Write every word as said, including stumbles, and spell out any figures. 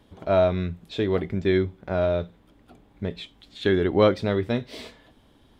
um, show you what it can do, uh, make show that it works and everything.